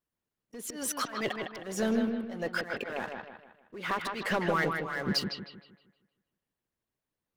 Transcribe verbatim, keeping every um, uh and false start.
This is climate activism in the current era. We have to become more informed.